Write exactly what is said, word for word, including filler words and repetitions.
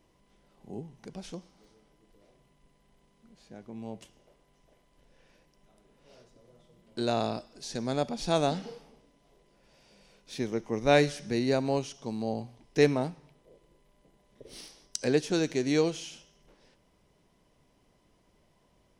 Uh, ¿qué pasó? O sea, como... La semana pasada, si recordáis, veíamos como tema el hecho de que Dios